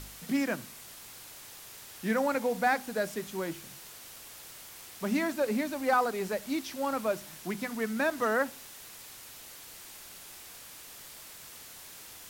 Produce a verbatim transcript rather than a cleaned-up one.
beat him. You don't want to go back to that situation. But here's the, here's the reality, is that each one of us, we can remember